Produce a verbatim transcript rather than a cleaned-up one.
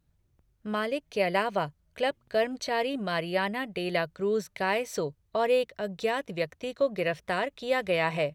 मालिक के अलावा, क्लब कर्मचारी मारियाना डे ला क्रूज़ गायसो और एक अज्ञात व्यक्ति को गिरफ्तार किया गया है।